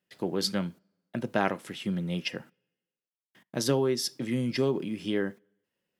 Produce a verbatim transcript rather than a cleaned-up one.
practical wisdom, and the battle for human nature. As always, if you enjoy what you hear,